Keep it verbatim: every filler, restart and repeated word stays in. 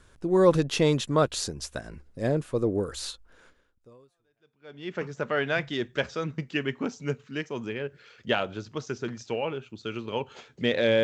The world had changed much since then, and for the worse. Le premier, fait que ça fait un an qu'il n'y a personne québécois sur Netflix, on dirait. Regarde, je sais pas si c'est ça l'histoire, là, je trouve ça juste drôle. Mais euh,